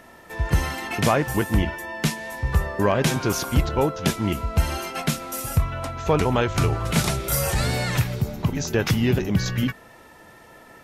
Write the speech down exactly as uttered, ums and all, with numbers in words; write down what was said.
Vibe with me. Ride into speedboat with me. Follow my flow. Quiz der Tiere im Speed